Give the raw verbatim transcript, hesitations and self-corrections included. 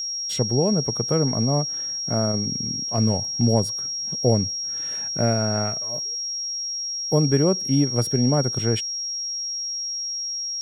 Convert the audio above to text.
шаблоны, по которым оно, оно, мозг, он, он берет и воспринимает окружающее.